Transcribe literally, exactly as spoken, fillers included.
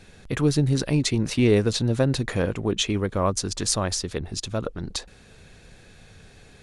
It was in his eighteenth year that an event occurred which he regards as decisive in his development.